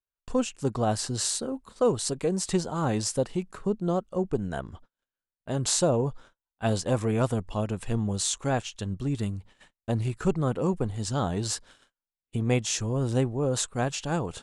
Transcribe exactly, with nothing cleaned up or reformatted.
pushed the glasses so close against his eyes that he could not open them, and so, as every other part of him was scratched and bleeding, and he could not open his eyes, he made sure they were scratched out.